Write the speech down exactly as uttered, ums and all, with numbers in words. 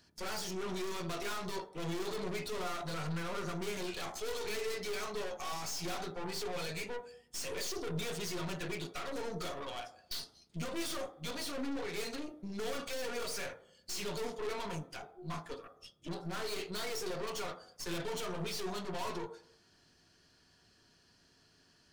Francis subió los videos bateando, los videos que hemos visto de, la, de las menores también, la foto que hay de él llegando a Seattle por irse con el equipo, se ve súper bien físicamente, Pito, está como nunca lo hace. Yo pienso, yo pienso lo mismo que Kendrick, no el que debió ser, sino que es un problema mental, más que otra cosa. Yo, nadie, nadie se le ponchan, se le ponchan los bíceps de un año para otro.